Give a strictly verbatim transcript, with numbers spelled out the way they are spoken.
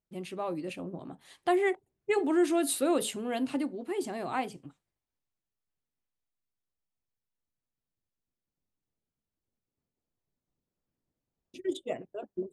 天吃鲍鱼的生活嘛。但是并不是说所有穷人他就不配享有爱情嘛。是选择。